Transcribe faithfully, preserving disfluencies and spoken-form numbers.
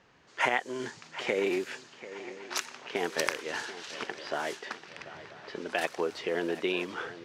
Patton Cave camp area, campsite. It's in the backwoods here in the Deem.